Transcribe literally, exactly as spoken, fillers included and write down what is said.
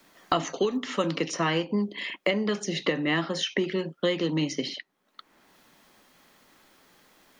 Aufgrund von Gezeiten ändert sich der Meeresspiegel regelmäßig.